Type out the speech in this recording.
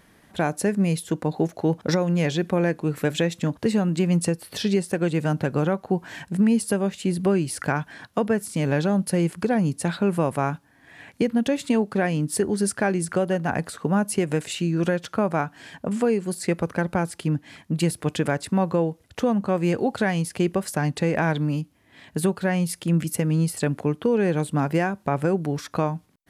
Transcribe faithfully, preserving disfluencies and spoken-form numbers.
Prace w miejscu pochówku żołnierzy poległych we wrześniu tysiąc dziewięćset trzydziestego dziewiątego roku w miejscowości Zboiska, obecnie leżącej w granicach Lwowa. Jednocześnie Ukraińcy uzyskali zgodę na ekshumację we wsi Jureczkowa w województwie podkarpackim, gdzie spoczywać mogą członkowie Ukraińskiej Powstańczej Armii. Z ukraińskim wiceministrem kultury rozmawia Paweł Buszko.